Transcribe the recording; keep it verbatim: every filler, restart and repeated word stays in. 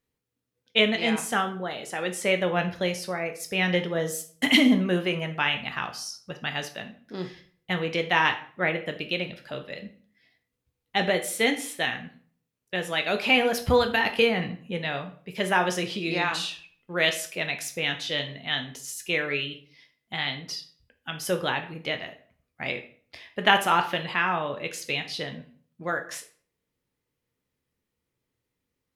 In, yeah. in some ways. I would say the one place where I expanded was moving and buying a house with my husband. Mm. And we did that right at the beginning of COVID. But since then, it was like, okay, let's pull it back in, you know, because that was a huge yeah. risk and expansion and scary. And I'm so glad we did it, right? But that's often how expansion works.